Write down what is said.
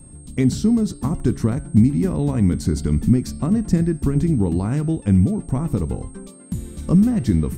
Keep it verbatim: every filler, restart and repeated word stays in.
Ensuma's OptiTrack media alignment system makes unattended printing reliable and more profitable. Imagine the